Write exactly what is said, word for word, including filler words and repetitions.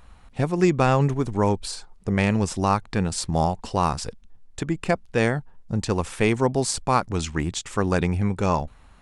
Heavily bound with ropes, the man was locked in a small closet, to be kept there until a favorable spot was reached for letting him go.